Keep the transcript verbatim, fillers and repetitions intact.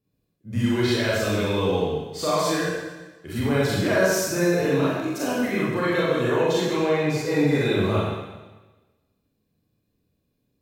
Do you wish you had something a little saucier? If you answer yes, then it might be time for you to break up with your old chicken wings and get a new honey.